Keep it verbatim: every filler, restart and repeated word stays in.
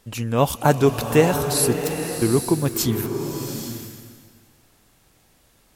du Nord adoptèrent ce type de locomotive.